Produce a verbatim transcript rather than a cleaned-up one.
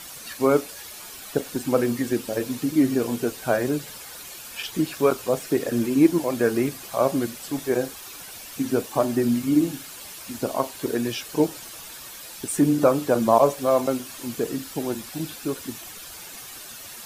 Stichwort, ich habe das mal in diese beiden Dinge hier unterteilt. Stichwort, was wir erleben und erlebt haben im Zuge dieser Pandemie, dieser aktuelle Spruch. Es sind dank der Maßnahmen und der Impfungen gut durch die